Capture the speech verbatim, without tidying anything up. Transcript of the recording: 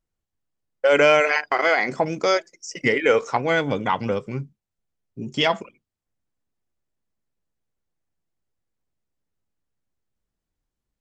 đơ đơ ra mà mấy bạn không có suy nghĩ được, không có vận động được nữa. Trí óc.